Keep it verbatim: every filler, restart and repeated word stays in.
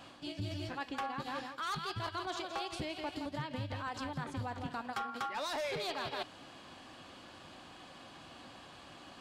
क्षमा कीजिएगा, आपके कदमों से एक सौ एक पत्र मुद्राएं भेंट आजीवन आशीर्वाद की कामना करूंगी। सुनिएगा।